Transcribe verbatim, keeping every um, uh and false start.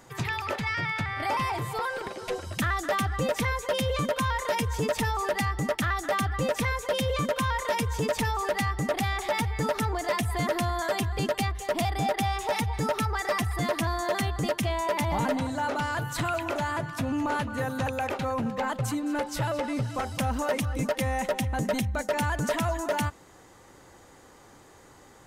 गाछी में छौरी पटहैत के दीपका छौरा